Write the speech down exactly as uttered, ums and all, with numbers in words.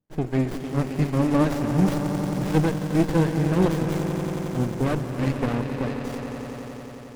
These chemolysis exhibit beta hemolysis of blood makeup plates.